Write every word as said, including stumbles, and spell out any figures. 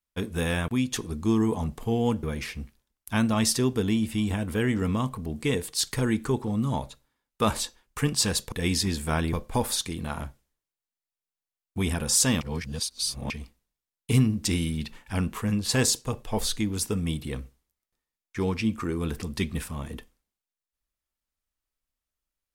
Out there we took the Guru on poor duration, and I still believe he had very remarkable gifts, curry cook or not, but Princess Daisy's value Popovsky now. We had a séance. Indeed, and Princess Popovsky was the medium." Georgie grew a little dignified.